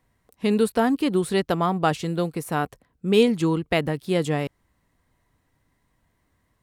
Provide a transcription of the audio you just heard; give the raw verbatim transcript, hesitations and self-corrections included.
ہندوستان کے دوسرے تمام باشندوں کے ساتھ میل جول پیدا کیا جائے۔